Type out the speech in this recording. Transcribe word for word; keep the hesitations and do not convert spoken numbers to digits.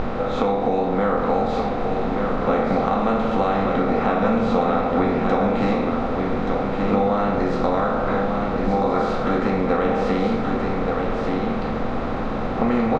so-called miracles, like Muhammad flying to the heavens on a winged donkey, Noah and his ark, Moses splitting the Red Sea, I mean, what